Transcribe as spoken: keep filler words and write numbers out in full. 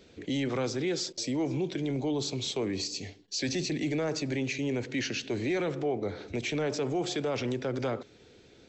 и вразрез с его внутренним голосом совести. Святитель Игнатий Брянчанинов пишет, что вера в Бога начинается вовсе даже не тогда,